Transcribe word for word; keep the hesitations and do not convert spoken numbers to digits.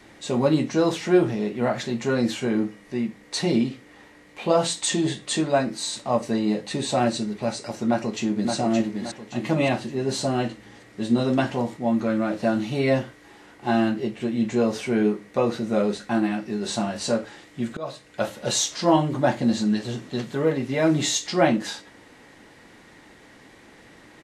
So when you drill through here, you're actually drilling through the T plus two two lengths of the uh, two sides of the plus of the metal tube inside, metal tube, metal and coming out at the other side. There's another metal one going right down here, and it you drill through both of those and out the other side. So you've got a, a strong mechanism. They're really the only strength